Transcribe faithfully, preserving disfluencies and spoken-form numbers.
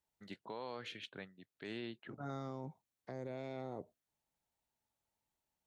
De costas, treino de peito. Não, era